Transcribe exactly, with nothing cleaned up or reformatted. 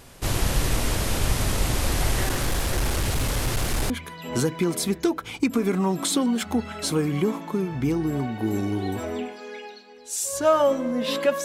Запел цветок и повернул к солнышку свою легкую белую голову. Солнышко!